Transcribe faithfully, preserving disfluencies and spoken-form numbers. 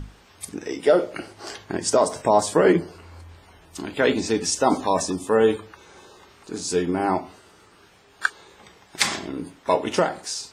There you go. And it starts to pass through. Okay, you can see the stump passing through. Just zoom out. And bolt retracts.